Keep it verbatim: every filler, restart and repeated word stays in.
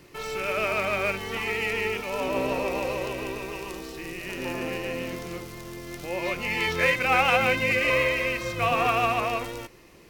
Poniżej braniska